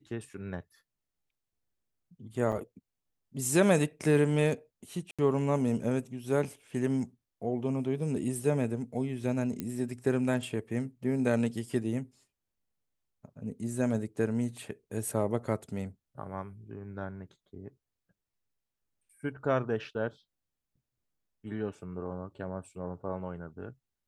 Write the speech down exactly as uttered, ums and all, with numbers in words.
ki sünnet. Ya izlemediklerimi hiç yorumlamayayım. Evet, güzel film olduğunu duydum da izlemedim. O yüzden hani izlediklerimden şey yapayım. Düğün Dernek iki diyeyim. Hani izlemediklerimi hiç hesaba katmayayım. Tamam. Düğün Dernek iki. Süt Kardeşler. Biliyorsundur onu. Kemal Sunal'ın falan oynadığı.